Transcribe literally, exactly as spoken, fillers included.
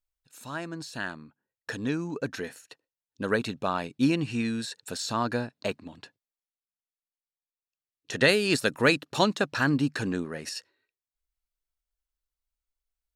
Fireman Sam, Canoe Adrift, narrated by Ian Hughes for Saga Egmont. Today is the great Ponta Pandy canoe race.